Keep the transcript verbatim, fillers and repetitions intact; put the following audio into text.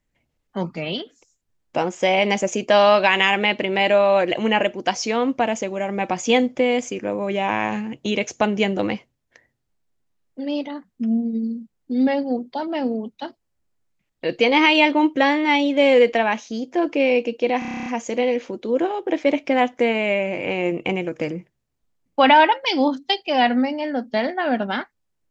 Ok. Entonces necesito ganarme primero una reputación para asegurarme a pacientes y luego ya ir expandiéndome. Mira, mm, me gusta, me gusta. ¿Tienes ahí algún plan ahí de, de trabajito que, que quieras hacer en el futuro o prefieres quedarte en, en el hotel? Por ahora me gusta quedarme en el hotel, la verdad.